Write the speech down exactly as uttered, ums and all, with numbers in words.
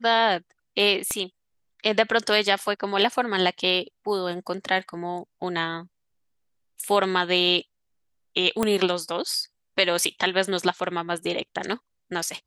verdad, eh, sí, eh, de pronto ella fue como la forma en la que pudo encontrar como una forma de eh, unir los dos, pero sí, tal vez no es la forma más directa, ¿no? No sé.